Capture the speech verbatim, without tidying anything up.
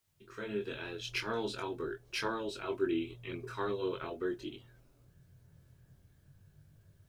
Credited as Charles Albert, Charles Alberti, and Carlo Alberti.